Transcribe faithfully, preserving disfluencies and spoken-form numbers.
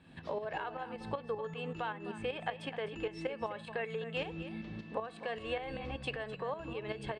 और अब हम इसको दो तीन पानी से अच्छी तरीके से वॉश कर लेंगे। वॉश कर लिया है मैंने चिकन को, ये मैंने